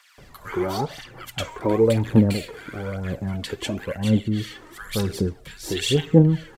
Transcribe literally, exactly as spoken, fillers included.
graph of totaling kinetics, where I am potential energy versus position